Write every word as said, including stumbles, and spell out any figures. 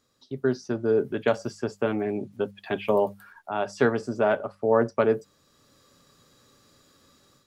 keepers to the, the justice system and the potential uh, services that affords, but it's